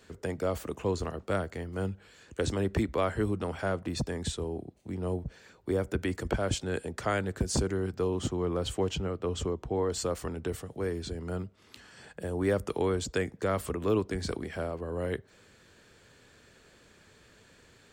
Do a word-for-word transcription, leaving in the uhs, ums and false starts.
Thank God for the clothes on our back. Amen. There's many people out here who don't have these things. So we know we have to be compassionate and kind to consider those who are less fortunate or those who are poor or suffering in different ways. Amen. And we have to always thank God for the little things that we have. All right.